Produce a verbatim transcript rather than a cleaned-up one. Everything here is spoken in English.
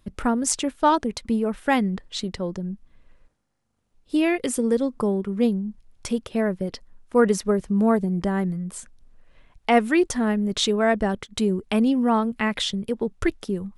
I promised your father to be your friend, she told him. Here is a little gold ring. Take care of it, for it is worth more than diamonds. Every time that you are about to do any wrong action, it will prick you,